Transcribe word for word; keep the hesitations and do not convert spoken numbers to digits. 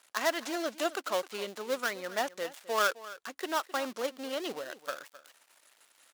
I had a deal of difficulty in delivering your message, for I could not find Blakeney anywhere at first.